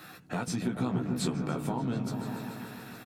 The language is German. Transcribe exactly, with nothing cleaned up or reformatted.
Herzlich willkommen zum Performance